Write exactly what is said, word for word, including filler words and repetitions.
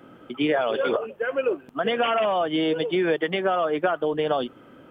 ဒီကြီးရတော့ရှိပါမနေ့ကတော့ရေမကြီးပဲဒီနေ့ကတော့ဧကသုံးသိန်းလောက်